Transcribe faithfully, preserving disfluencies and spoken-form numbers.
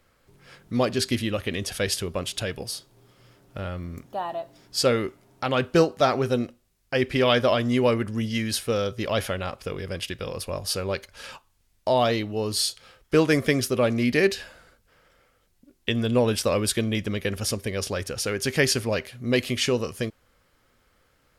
It might just give you like an interface to a bunch of tables. Um, Got it. So, and I built that with an A P I that I knew I would reuse for the iPhone app that we eventually built as well. So like I was building things that I needed in the knowledge that I was going to need them again for something else later. So it's a case of like making sure that things